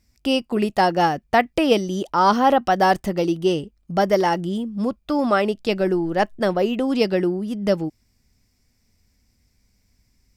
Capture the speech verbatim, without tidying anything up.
ಕ್ಕೆ ಕುಳಿತಾಗ ತಟ್ಟೆಯಲ್ಲಿ ಆಹಾರ ಪದಾರ್ಥಗಳಿಗೇ ಬದಲಾಗಿ ಮುತ್ತು ಮಾಣಿಕ್ಯಗಳೂ ರತ್ನ ವೈಡೂರ್ಯಗಳೂ ಇದ್ದವು